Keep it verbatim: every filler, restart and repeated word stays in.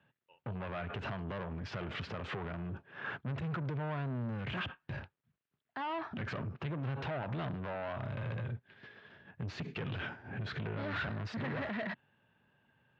om vad verket handlar om istället för att ställa frågan, men tänk om det var en rap? Ja. Liksom. Tänk om den här tavlan var eh, en cykel. Hur skulle det kännas då?